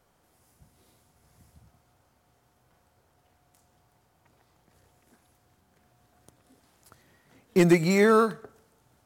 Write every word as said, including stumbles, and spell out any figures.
In the year